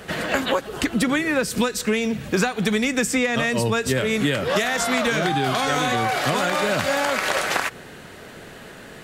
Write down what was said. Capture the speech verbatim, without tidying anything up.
What? Do we need a split screen? Is that? Do we need the C N N Uh-oh. split yeah, screen? Yeah. Yes, we do. Yeah, we do. All yeah, right. We do. All right. Yeah.